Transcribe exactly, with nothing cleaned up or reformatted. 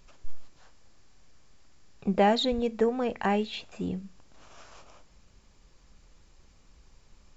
даже не думай айч ди